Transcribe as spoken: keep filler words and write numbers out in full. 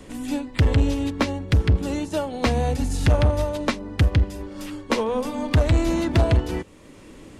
You're creeping, please don't let it show. Oh, baby.